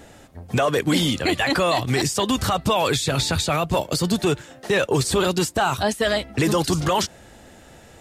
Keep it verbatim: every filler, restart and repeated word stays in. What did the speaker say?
Non mais oui, non mais d'accord, mais sans doute rapport, cherche, cherche un rapport, sans doute euh, au sourire de star. Ah c'est vrai. Les dents toutes blanches.